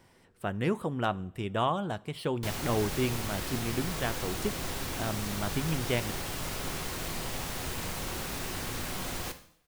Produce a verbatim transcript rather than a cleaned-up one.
Và nếu không lầm thì đó là cái show nhạc đầu tiên mà Jimmy đứng ra tổ chức um, mà Tiến Nhân Trang.